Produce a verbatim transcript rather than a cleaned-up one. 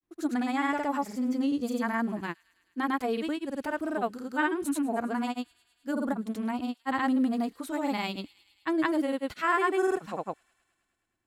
फोजोबनाया गाव हारसिङै जेंना नङा, नाथाय बैफोर खोथाफोराव गोबां सम हगारनाय, गोब्राब मोननाय आरो मेंनायखौ सहायनाय आंनि थाखाय थारैनो गोब्राब।